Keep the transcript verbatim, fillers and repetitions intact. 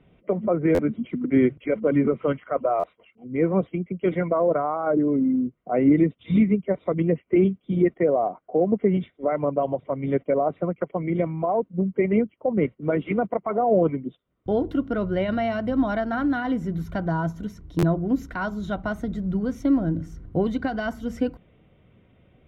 estão fazendo esse tipo de, de atualização de cadastro. E mesmo assim tem que agendar horário e aí eles dizem que as famílias têm que ir até lá. Como que a gente vai mandar uma família até lá, sendo que a família mal não tem nem o que comer? Imagina para pagar ônibus. Outro problema é a demora na análise dos cadastros, que em alguns casos já passa de duas semanas, ou de cadastros recursos.